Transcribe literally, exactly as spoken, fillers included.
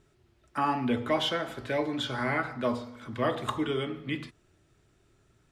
Aan de kassa vertelden ze haar dat gebruikte goederen niet